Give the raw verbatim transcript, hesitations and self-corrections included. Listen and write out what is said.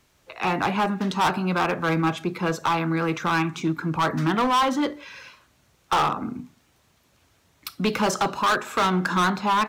and I haven't been talking about it very much because I am really trying to compartmentalize it. Um, because apart from contact